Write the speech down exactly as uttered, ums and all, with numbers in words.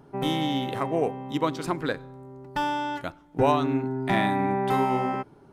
E 하고 이번 줄 삼 플랫. 그러니까 one and two